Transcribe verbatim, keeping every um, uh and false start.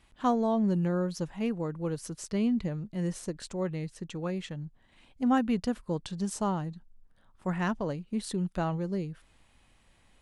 How long the nerves of Hayward would have sustained him in this extraordinary situation, it might be difficult to decide, for happily he soon found relief.